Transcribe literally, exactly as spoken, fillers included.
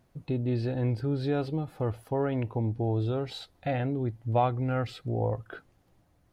It is enthusiasm for foreign composers and with Wagner's work.